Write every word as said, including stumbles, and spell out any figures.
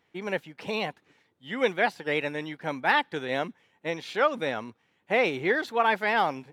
even if you can't, you investigate and then you come back to them and show them, hey, here's what I found